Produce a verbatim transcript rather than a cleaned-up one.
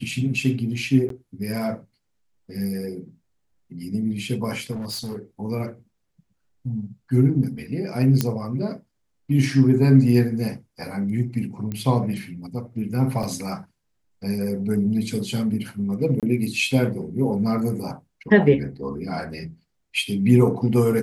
kişinin işe girişi veya e, yeni bir işe başlaması olarak görülmemeli. Aynı zamanda bir şubeden diğerine, yani büyük bir kurumsal bir firmada birden fazla e, bölümde çalışan bir firmada böyle geçişler de oluyor. Onlarda da çok Tabii. kıymetli oluyor. Yani işte bir okulda öğretmen